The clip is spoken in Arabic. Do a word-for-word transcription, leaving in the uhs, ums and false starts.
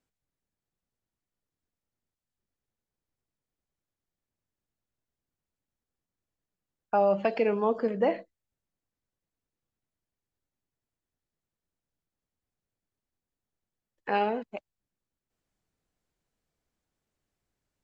اه، فاكر الموقف ده. اه.